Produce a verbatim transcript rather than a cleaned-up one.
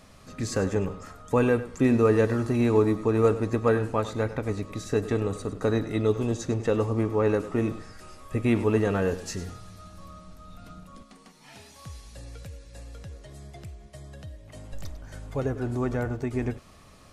চিকিৎসার জন্য। পয়লা এপ্রিল দু হাজার আঠারো থেকে গরিব পরিবার পেতে পারেন পাঁচ লাখ টাকা চিকিৎসার জন্য। সরকারের এই নতুন স্কিম চালু হবে পয়লা এপ্রিল থেকেই বলে জানা যাচ্ছে। পয়লা এপ্রিল দু হাজার আঠারো থেকে